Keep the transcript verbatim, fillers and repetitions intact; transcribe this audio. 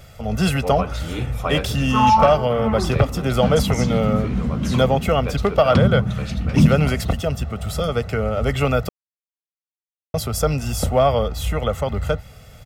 pendant dix-huit ans et qui, part, euh, bah, qui est parti désormais sur une, une aventure un petit peu parallèle et qui va nous expliquer un petit peu tout ça avec, euh, avec Jonathan ce samedi soir sur la foire de Crète.